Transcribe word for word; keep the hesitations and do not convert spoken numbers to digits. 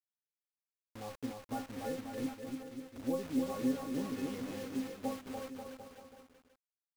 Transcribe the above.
wurde die Reihe ohne